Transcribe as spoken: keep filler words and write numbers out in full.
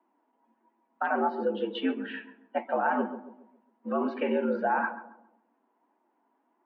Para nossos objetivos, é claro, vamos querer usar